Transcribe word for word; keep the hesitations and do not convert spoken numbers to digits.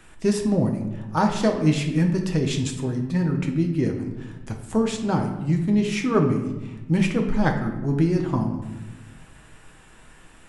This morning I shall issue invitations for a dinner to be given. The first night you can assure me Mister Packard will be at home.